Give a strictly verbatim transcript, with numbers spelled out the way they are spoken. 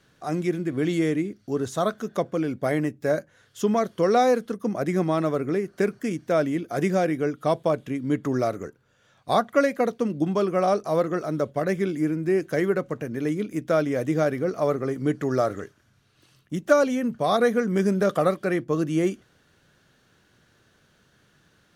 அங்கிருந்து வெளியேறி ஒரு சரக்கு கப்பலில் பயணித்த சுமார் தொள்ளாயிரத்திற்கும் அதிகமானவர்களை தெற்கு இத்தாலியில் அதிகாரிகள் காப்பாற்றி மீட்டுள்ளார்கள். ஆட்களை கடத்தும் கும்பல்களால் அவர்கள் அந்த படகில் இருந்து கைவிடப்பட்ட நிலையில் இத்தாலிய அதிகாரிகள் அவர்களை மீட்டுள்ளார்கள். இத்தாலியின் பாறைகள் மிகுந்த கடற்கரை பகுதியை